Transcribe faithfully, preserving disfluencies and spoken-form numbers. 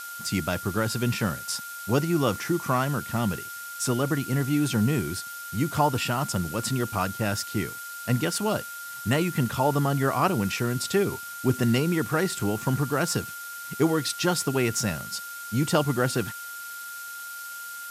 To you by Progressive Insurance. Whether you love true crime or comedy, celebrity interviews or news, you call the shots on what's in your podcast queue. And guess what? Now you can call them on your auto insurance too with the Name Your Price tool from Progressive. It works just the way it sounds. You tell Progressive